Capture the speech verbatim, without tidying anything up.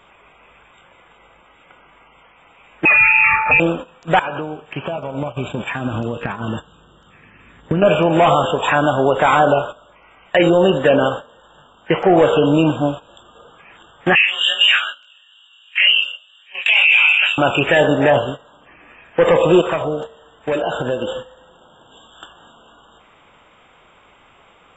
بعد كتاب الله سبحانه وتعالى، ونرجو الله سبحانه وتعالى أن يمدنا بقوة منه نحن جميعا كي نتابع فهم كتاب الله وتطبيقه والأخذ به.